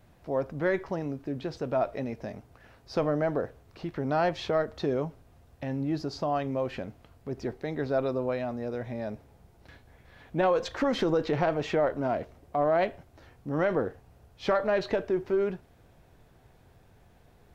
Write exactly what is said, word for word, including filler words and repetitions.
forth very cleanly through just about anything. So remember, keep your knives sharp too, and use the sawing motion with your fingers out of the way on the other hand. Now it's crucial that you have a sharp knife, all right? Remember, sharp knives cut through food,